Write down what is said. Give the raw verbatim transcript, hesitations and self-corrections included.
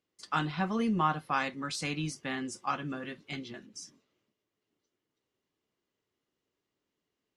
on heavily modified Mercedes-Benz automotive engines.